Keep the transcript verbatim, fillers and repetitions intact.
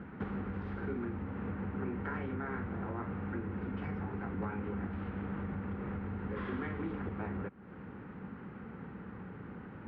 คือมันมันใกล้มากแล้วอ่ะมันแค่สองสามวันเองนะแต่คือแม่ไม่อยากแต่งเลย